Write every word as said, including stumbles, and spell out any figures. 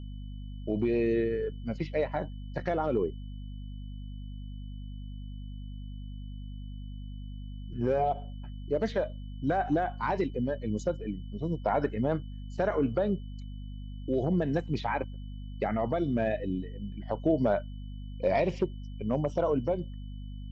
ومفيش اي حاجه. تخيل عملوا ايه؟ لا يا باشا، لا لا، عادل امام، المسلسل المسلسل بتاع عادل امام سرقوا البنك وهم الناس مش عارفه. يعني عقبال ما ال- الحكومه عرفت ان هم سرقوا البنك،